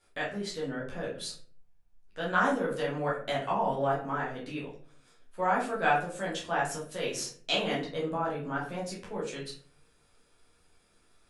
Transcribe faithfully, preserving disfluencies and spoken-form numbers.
at least in repose. But neither of them were at all like my ideal, for I forgot the French class of face, and embodied my fancy portraits